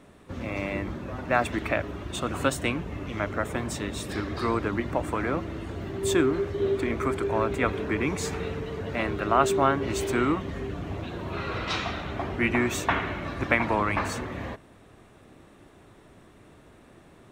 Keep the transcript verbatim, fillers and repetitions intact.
And let's recap. So the first thing in my preference is to grow the REIT portfolio. Two, to improve the quality of the buildings. And the last one is to reduce the bank borrowings.